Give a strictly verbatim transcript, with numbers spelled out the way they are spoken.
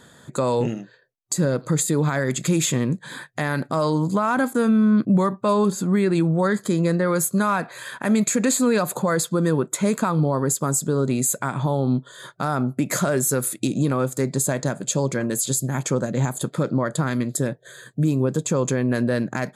go mm. to pursue higher education. And a lot of them were both really working. And there was not, I mean, traditionally, of course, women would take on more responsibilities at home um, because of, you know, if they decide to have a children, it's just natural that they have to put more time into being with the children. And then at